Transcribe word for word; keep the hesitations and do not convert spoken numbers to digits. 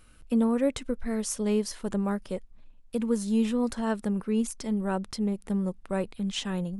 In order to prepare slaves for the market, it was usual to have them greased and rubbed to make them look bright and shining.